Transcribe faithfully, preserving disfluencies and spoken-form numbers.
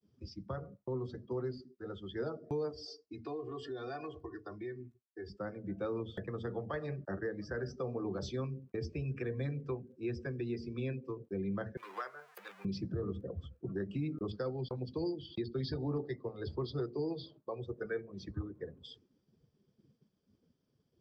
participar, todos los sectores de la sociedad, todas y todos los ciudadanos, porque también están invitados a que nos acompañen a realizar esta homologación, este incremento y este embellecimiento de la imagen urbana en el municipio de Los Cabos. Porque aquí Los Cabos somos todos y estoy seguro que con el esfuerzo de todos vamos a tener el municipio que queremos.